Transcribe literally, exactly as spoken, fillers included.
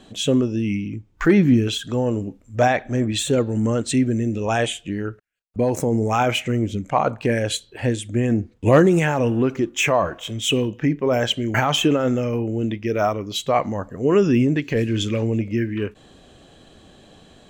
Some of the previous, going back maybe several months, even into last year, both on the live streams and podcast, has been learning how to look at charts. And so people ask me, how should I know when to get out of the stock market? One of the indicators that I want to give you